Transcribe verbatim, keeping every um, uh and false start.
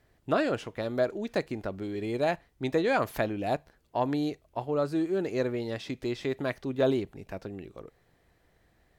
Nagyon sok ember úgy tekint a bőrére, mint egy olyan felület, ami, ahol az ő önérvényesítését meg tudja lépni. Tehát, hogy mondjuk